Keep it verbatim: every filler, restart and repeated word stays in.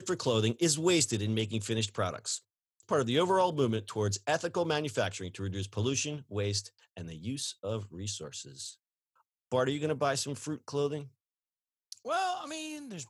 for clothing is wasted in making finished products. Part of the overall movement towards ethical manufacturing to reduce pollution, waste, and the use of resources. Bart, are you going to buy some fruit clothing? Well, I mean, there's